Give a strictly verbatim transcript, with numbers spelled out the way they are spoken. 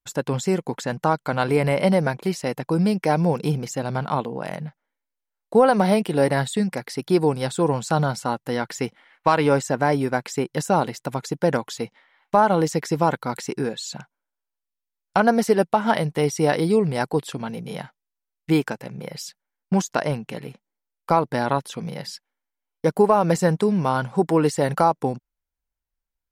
ostetun sirkuksen takkana lienee enemmän kliseitä kuin minkään muun ihmiselämän alueen. Kuolema henkilöidään synkäksi kivun ja surun sanansaattajaksi, varjoissa väijyväksi ja saalistavaksi pedoksi, vaaralliseksi varkaaksi yössä. Annamme sille pahaenteisiä ja julmia kutsumanimiä. Viikatemies, musta enkeli, kalpea ratsumies, ja kuvaamme sen tummaan, hupulliseen kaapuun